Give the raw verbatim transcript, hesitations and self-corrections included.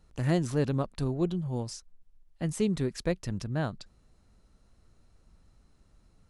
The hands led him up to a wooden horse, and seemed to expect him to mount.